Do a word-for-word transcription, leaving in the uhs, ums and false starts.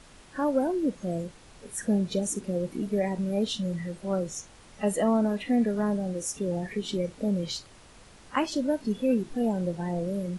"How well you play!" exclaimed Jessica with eager admiration in her voice, as Eleanor turned around on the stool after she had finished. "I should love to hear you play on the violin."